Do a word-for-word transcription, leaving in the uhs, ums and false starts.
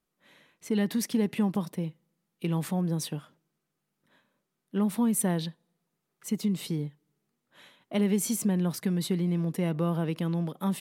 C'est là tout ce qu'il a pu emporter. Et l'enfant, bien sûr. L'enfant est sage. C'est une fille. Elle avait six semaines lorsque M. Lynn est monté à bord avec un nombre infini